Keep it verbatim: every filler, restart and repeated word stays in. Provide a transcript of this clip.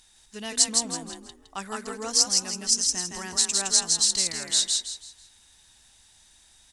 The next moment, I heard the rustling of Missus Van Brandt's dress on the stairs.